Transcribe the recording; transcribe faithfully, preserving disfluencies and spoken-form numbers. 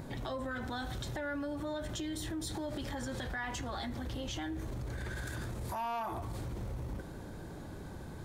overlooked the removal of Jews from school because of the gradual implication? Uh,